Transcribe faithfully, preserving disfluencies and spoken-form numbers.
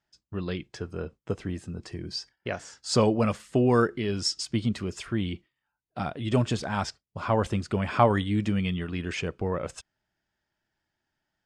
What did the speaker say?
relate to the the threes and the twos. Yes. So when a four is speaking to a three, uh, you don't just ask, well, how are things going? How are you doing in your leadership? Or a th-